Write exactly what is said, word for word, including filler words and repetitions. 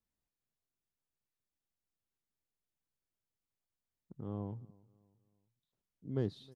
اه، ماشي.